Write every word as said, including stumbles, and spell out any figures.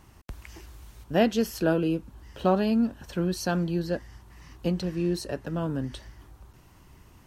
They're just slowly plodding through some user interviews at the moment.